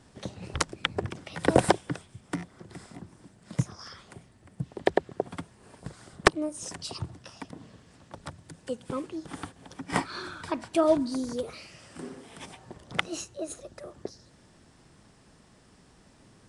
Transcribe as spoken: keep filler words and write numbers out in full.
Let's check. It's bumpy. A doggy. This is the doggy.